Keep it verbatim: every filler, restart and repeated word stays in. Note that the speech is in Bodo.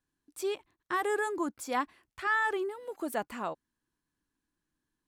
थि आरो रोंग'थिआ थारैनो मुंख'जाथाव।